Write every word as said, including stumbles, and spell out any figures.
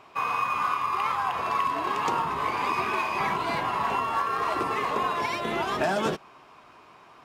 Have it.